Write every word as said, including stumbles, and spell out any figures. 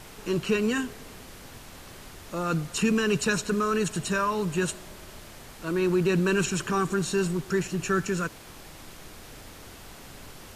in Kenya. Uh, too many testimonies to tell. Just, I mean, we did ministers' conferences with Christian churches. I